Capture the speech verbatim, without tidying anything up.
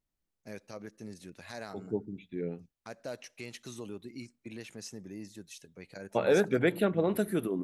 Evet, tabletten izliyordu her Çok anını. korkunçtu ya. Hatta çok genç kız oluyordu. İlk birleşmesini bile izliyordu işte. Bekaretin Aa, evet, bebekken falan takıyordu onu.